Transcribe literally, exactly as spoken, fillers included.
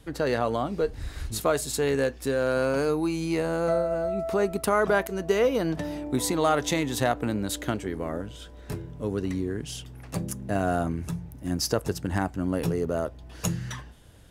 I'll tell you how long, but suffice to say that uh, we uh, played guitar back in the day, and we've seen a lot of changes happen in this country of ours over the years, um, and stuff that's been happening lately about